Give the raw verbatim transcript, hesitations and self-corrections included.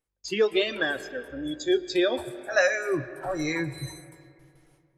Teal Game Master from YouTube. Teal? Hello, how are you?